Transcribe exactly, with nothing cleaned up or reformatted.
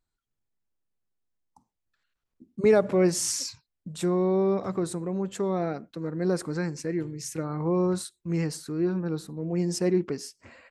Mira, pues yo acostumbro mucho a tomarme las cosas en serio. Mis trabajos, mis estudios me los tomo muy en serio y pues